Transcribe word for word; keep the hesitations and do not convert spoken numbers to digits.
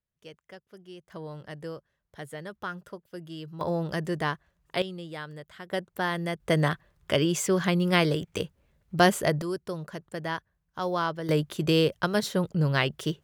Ticket ꯀꯛꯄꯒꯤ ꯊꯧꯑꯣꯡ ꯑꯗꯨ ꯐꯖꯅ ꯄꯥꯡꯊꯣꯛꯄꯒꯤ ꯃꯑꯣꯡ ꯑꯗꯨꯗ ꯑꯩꯅ ꯌꯥꯝꯅ ꯊꯥꯒꯠꯄ ꯅꯠꯇꯅ ꯀꯔꯤꯁꯨ ꯍꯥꯏꯅꯤꯡꯉꯥꯏ ꯂꯩꯇꯦ꯫ ꯕꯁ ꯑꯗꯨ ꯇꯣꯡꯈꯠꯄꯗ ꯑꯋꯥꯕ ꯂꯩꯈꯤꯗꯦ ꯑꯃꯁꯨꯡ ꯅꯨꯡꯉꯥꯏꯈꯤ꯫